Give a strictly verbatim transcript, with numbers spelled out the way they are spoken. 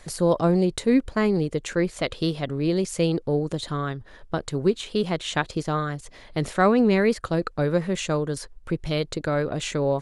saw only too plainly the truth that he had really seen all the time, but to which he had shut his eyes, and throwing Mary's cloak over her shoulders, prepared to go ashore.